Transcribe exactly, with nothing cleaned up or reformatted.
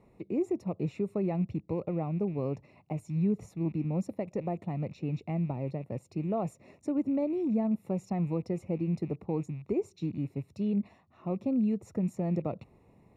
It is a top issue for young people around the world, as youths will be most affected by climate change and biodiversity loss. So with many young first-time voters heading to the polls this G E fifteen, how can youths concerned about